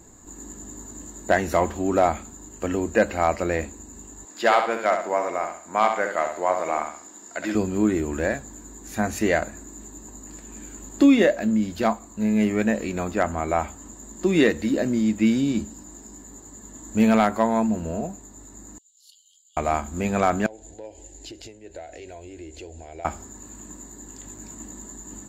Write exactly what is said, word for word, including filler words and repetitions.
တိုင်ဆောင်ထိုးလားဘလို့တက်ထားသလဲကြားဘက်ကသွားသလားမဘက်ကသွားသလားအဒီလိုမျိုးတွေကိုလည်းဆန်းစစ်ရတယ်သူ့ရဲ့အမိကြောင့်ငငယ်ရွယ်နဲ့အိမ်အောင်ကြမှာလားသူ့ရဲ့ဒီအမိသည်မင်္ဂလာကောင်းကောင်းမွန်မွန်ဟာလားမင်္ဂလာမြောက်သောချစ်ချင်းမြတ်တာအိမ်အောင်ကြီးတွေကြုံမှာလား